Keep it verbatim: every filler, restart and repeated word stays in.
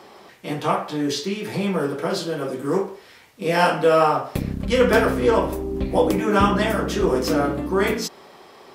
and talk to Steve Hamer, the president of the group, and uh, get a better feel of what we do down there too. It's a great